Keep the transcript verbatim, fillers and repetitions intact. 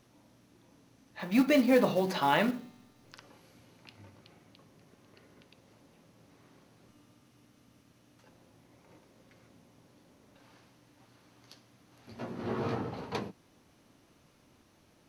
Have you been here the whole time?